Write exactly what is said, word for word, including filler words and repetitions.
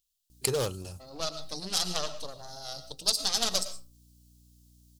كده ولا؟ والله ما طلعنا عنها اكتر، انا كنت بسمع عنها بس